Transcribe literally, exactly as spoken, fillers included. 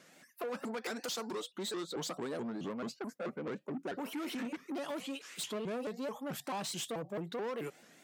Έχουμε κάνει τόσα μπρος-πίσω όσα χρόνια γνωριζόμαστε. Όχι, όχι, όχι, στο λέω γιατί έχουμε φτάσει στο απόλυτο όριο.